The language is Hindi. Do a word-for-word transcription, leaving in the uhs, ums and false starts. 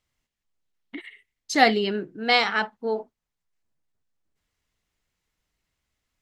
चलिए मैं आपको